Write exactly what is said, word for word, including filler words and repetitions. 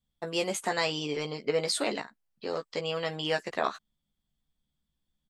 también están ahí de, Vene- de Venezuela. Yo tenía una amiga que trabajaba